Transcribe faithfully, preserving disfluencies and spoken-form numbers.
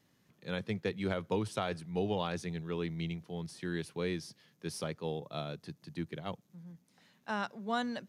And I think that you have both sides mobilizing in really meaningful and serious ways this cycle uh, to, to duke it out. Mm-hmm. Uh, one